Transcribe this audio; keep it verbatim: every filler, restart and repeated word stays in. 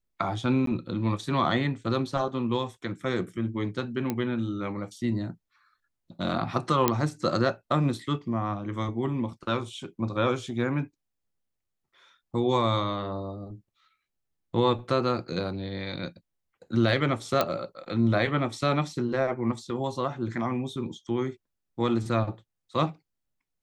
عشان المنافسين واقعين، فده مساعده اللي هو كان فارق في البوينتات بينه وبين المنافسين يعني. آه، حتى لو لاحظت أداء أرن سلوت مع ليفربول ما اختارش ما اتغيرش جامد. هو هو ابتدى يعني اللعيبة نفسها اللعيبة نفسها نفس اللاعب ونفس هو صلاح اللي كان عامل موسم أسطوري، هو اللي ساعده صح؟